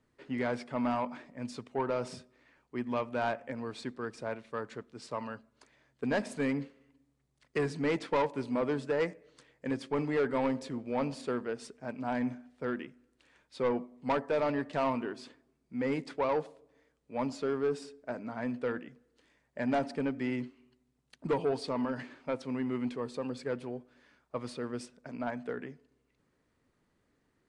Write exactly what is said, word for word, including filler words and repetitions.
you guys come out and support us. We'd love that, and we're super excited for our trip this summer. The next thing is May twelfth is Mother's Day, and it's when we are going to one service at nine thirty. So mark that on your calendars. May twelfth, one service at nine thirty. And that's going to be the whole summer. That's when we move into our summer schedule of a service at nine thirty.